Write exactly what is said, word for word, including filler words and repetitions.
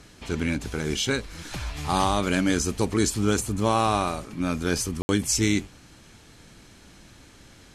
to je brinete previše, a vreme je za Top listu dvesta dva na dvesta dvojici.